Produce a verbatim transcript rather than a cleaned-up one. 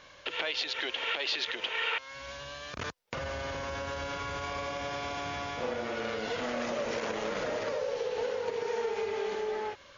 The pace is good, pace is good.